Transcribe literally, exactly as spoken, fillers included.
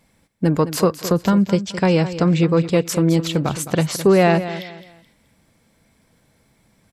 Nebo co, co tam teďka je v tom životě, co mě třeba stresuje.